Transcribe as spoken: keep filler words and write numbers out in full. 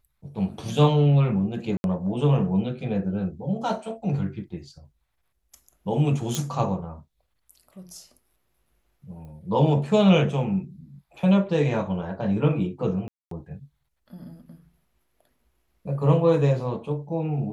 어떤 부정을 못 느끼거나 모정을 못 느끼는 애들은 뭔가 조금 결핍돼 있어. 너무 조숙하거나 그렇지. 어, 너무 표현을 좀 편협되게 하거나 약간 이런 게 있거든. 볼 때. 음, 음, 음. 그런 거에 대해서 조금